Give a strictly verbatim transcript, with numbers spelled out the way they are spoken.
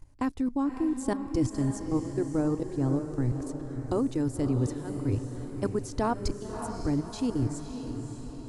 After walking some distance over the road of yellow bricks, Ojo said he was hungry and would stop to eat some bread and cheese.